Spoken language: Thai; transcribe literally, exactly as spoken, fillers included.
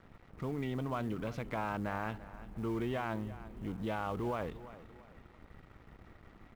พรุ่งนี้มันวันหยุดราชการนะดูหรือยังหยุดยาวด้วย